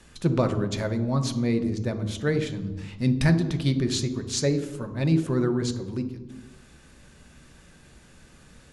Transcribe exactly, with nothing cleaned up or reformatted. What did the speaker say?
Mister Butteridge, having once made his demonstration, intended to keep his secret safe from any further risk of leakage.